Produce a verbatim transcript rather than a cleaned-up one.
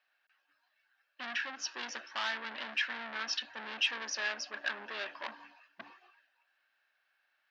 Entrance fees apply when entering most of the nature reserves with own vehicle.